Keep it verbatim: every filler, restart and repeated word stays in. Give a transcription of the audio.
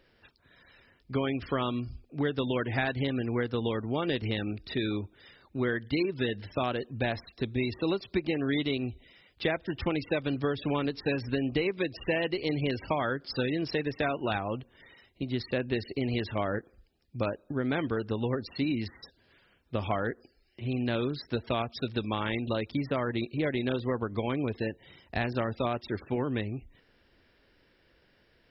going from where the Lord had him and where the Lord wanted him to where David thought it best to be. So let's begin reading chapter twenty-seven, verse one. It says, "Then David said in his heart," so he didn't say this out loud, he just said this in his heart. But remember, the Lord sees the heart. He knows the thoughts of the mind. Like he's already, he already knows where we're going with it as our thoughts are forming.